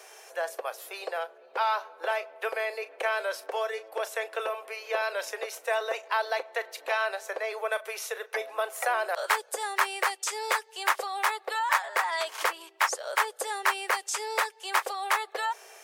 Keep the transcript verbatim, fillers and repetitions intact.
Das más fina. I like Dominicanas, Boricuas and Colombianas. In East L A, I like the Chicanas, and they want a piece of the big manzana. So they tell me that you're looking for a girl like me. So they tell me that you're looking for a girl.